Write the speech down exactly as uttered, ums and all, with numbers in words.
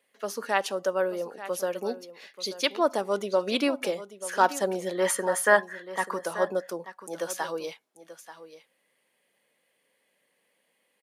Poslucháčov dovolujem upozorniť, že teplota vody vo výrivke s chlapcami z el es en es takúto hodnotu nedosahuje.